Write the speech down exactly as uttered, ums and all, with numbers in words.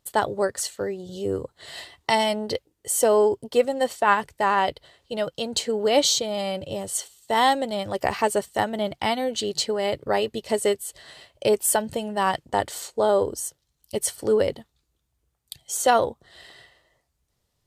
that works for you. And so given the fact that, you know, intuition is feminine, like it has a feminine energy to it, right? Because it's it's something that that flows. It's fluid. So